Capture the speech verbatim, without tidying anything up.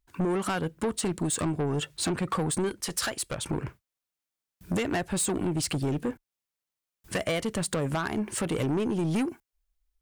målrettet botilbudsområdet, som kan koges ned til tre spørgsmål. Hvem er personen, vi skal hjælpe? Hvad er det, der står i vejen for det almindelige liv?